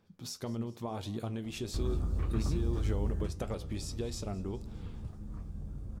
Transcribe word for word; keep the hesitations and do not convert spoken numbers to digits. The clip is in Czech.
s kamennou tváří a nevíš, jestli, jestli lžou, nebo jestli takhle spíš si dělají srandu.